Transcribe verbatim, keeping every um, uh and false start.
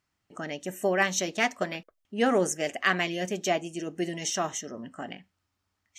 کنه که فوراً شرکت کنه یا روزولت عملیات جدیدی رو بدون شاه شروع میکنه.